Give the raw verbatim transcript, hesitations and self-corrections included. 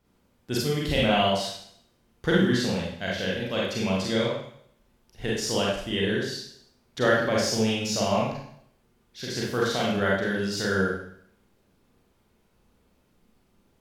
This movie came out pretty recently, actually. I think like two months ago. Hit select theaters. Directed by Celine Song. She's a first-time director. This is her